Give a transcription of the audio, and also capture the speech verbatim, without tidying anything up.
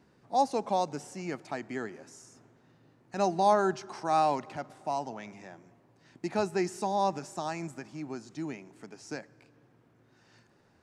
also called the Sea of Tiberias. And a large crowd kept following him, because they saw the signs that he was doing for the sick.